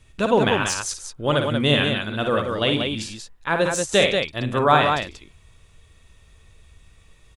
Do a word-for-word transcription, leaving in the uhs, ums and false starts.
Double masks, one of men, another of ladies, added state and variety.